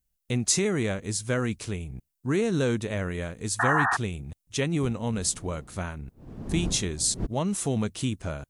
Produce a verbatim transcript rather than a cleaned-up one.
Interior is very clean. Rear load area is very clean, genuine honest work van. Features: one former keeper,